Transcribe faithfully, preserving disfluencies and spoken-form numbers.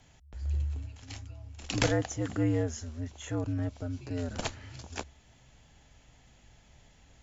братья гаязовы черная пантера.